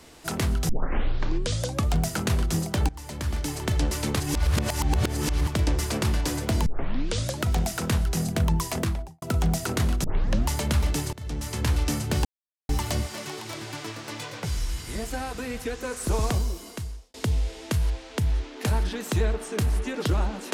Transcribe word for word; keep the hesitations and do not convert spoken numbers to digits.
Не забыть этот сон, как же сердце сдержать?